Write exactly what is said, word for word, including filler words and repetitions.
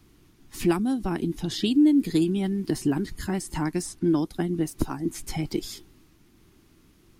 Flamme war in verschiedenen Gremien des Landkreistages Nordrhein-Westfalens tätig.